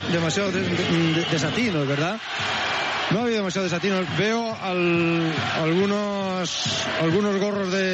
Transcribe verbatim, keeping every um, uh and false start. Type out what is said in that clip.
demasiado de, de, desatinos, ¿verdad? No ha habido demasiado desatino. Veo al, algunos, algunos gorros de